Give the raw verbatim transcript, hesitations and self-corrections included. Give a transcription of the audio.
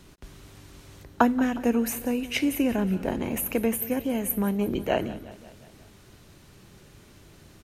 آن مرد روستایی چیزی را می‌دانست که بسیاری از ما نمی‌دانیم.